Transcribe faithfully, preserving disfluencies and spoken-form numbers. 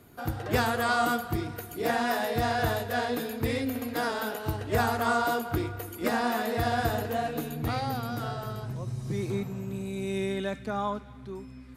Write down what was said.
يا ربي يا يا ذا المنة يا ربي يا يا ذا المنة ربي إني لك عدت